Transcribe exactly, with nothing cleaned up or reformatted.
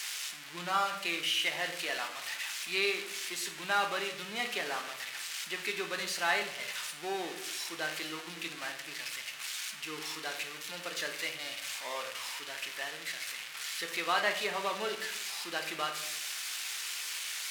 گناہ کے شہر کی علامت ہے، یہ اس گناہ بری دنیا کی علامت ہے، جبکہ جو بنی اسرائیل ہے وہ خدا کے لوگوں کی نمائندگی کرتے ہیں، جو خدا کے حکموں پر چلتے ہیں اور خدا کی پیروی کرتے ہیں، جبکہ وعدہ کیا ہوا ملک خدا کی بات